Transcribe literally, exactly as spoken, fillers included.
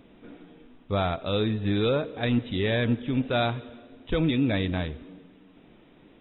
và ở giữa anh chị em chúng ta trong những ngày này.